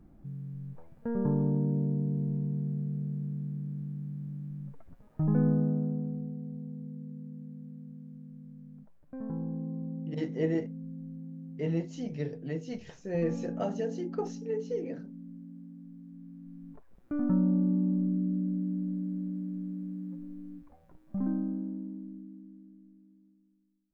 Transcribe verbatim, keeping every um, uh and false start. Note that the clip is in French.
Et, et les, et les tigres, les tigres, c'est c'est asiatique aussi, les tigres.